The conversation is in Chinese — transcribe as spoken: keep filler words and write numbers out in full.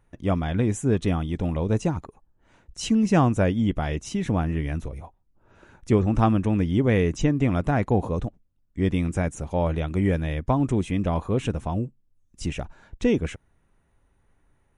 要买类似这样一栋楼的价格，倾向在一百七十万日元左右，就同他们中的一位签订了代购合同，约定在此后两个月内帮助寻找合适的房屋。其实啊，这个时候